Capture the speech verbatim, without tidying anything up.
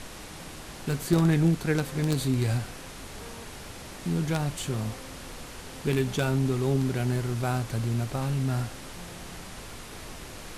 L'azione nutre la frenesia. Io giaccio, veleggiando l'ombra nervata di una palma,